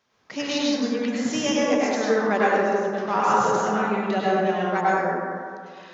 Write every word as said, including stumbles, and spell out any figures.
Occasions when you can see any extra credit in the process under your W N L record.